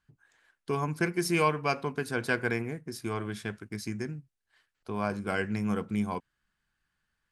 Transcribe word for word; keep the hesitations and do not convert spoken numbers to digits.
तो हम फिर किसी और बातों पे चर्चा करेंगे, किसी और विषय पे किसी दिन। तो आज गार्डनिंग और अपनी हॉबी